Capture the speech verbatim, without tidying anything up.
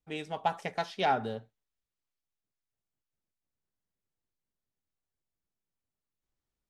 mesmo, a parte que é cacheada.